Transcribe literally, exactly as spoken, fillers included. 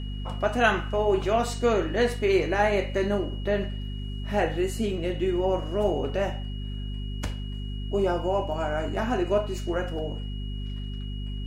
Pappa trampa och jag skulle spela efter noten. Herre signe du och råde. Och jag var bara, jag hade gått i skolan två år.